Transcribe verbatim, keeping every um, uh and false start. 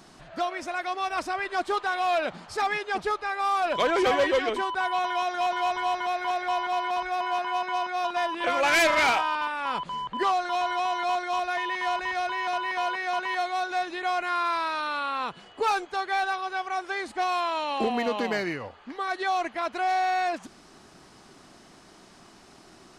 Domi se la acomoda, Savinho chuta, gol. Savinho chuta, gol. Savinho chuta, gol, gol, gol, gol, gol, gol, gol, gol, gol, gol, gol, gol, gol, gol del Girona. ¡La guerra! Gol, gol, gol, gol, gol, ahí lío, lío, lío, lío, lío, lío, gol del Girona. ¿Cuánto queda, José Francisco? Un minuto y medio. Mallorca tres.